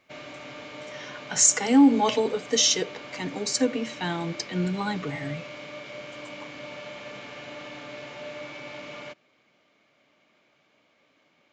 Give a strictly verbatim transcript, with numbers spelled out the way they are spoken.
A scale model of the ship can also be found in the library.